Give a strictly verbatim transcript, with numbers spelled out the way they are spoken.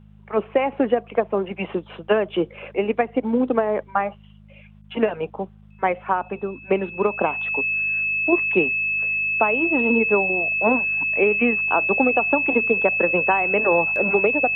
O processo de aplicação de visto de estudante, ele vai ser muito mais, mais dinâmico, mais rápido, menos burocrático. Por quê? Países de nível um, eles, a documentação que eles têm que apresentar é menor. No momento da